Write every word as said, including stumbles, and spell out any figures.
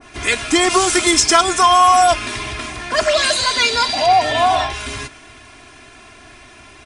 徹底分析しちゃうぞー。